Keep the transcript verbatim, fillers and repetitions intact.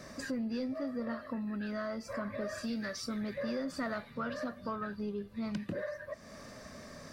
Descendientes de las comunidades campesinas sometidas a la fuerza por los dirigentes.